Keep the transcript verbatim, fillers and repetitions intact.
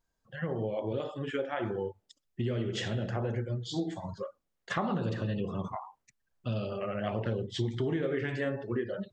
但是我我的同学他有比较有钱的，他在这边租房子，他们那个条件就很好，呃，然后他有独独立的卫生间，独立的那个